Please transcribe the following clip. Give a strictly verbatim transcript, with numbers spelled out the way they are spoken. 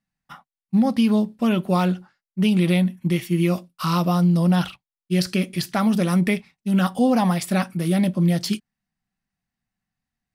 motivo por el cual Dingliren decidió abandonar. Y es que estamos delante de una obra maestra de Jan Nepomniachtchi